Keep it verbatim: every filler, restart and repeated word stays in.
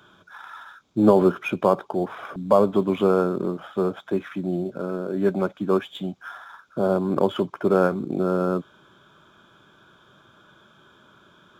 nowych przypadków, bardzo duże w, w tej chwili jednak ilości osób, które